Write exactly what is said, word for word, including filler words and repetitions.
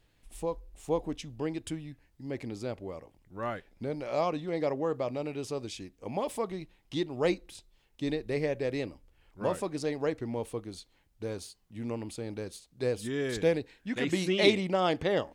fuck fuck what you bring it to you, you make an example out of them. Right. Then out of you ain't got to worry about none of this other shit. A motherfucker getting raped, getting it, they had that in them. Right. Motherfuckers ain't raping motherfuckers that's, you know what I'm saying, that's that's yeah. standing. You could be eighty-nine it. pounds.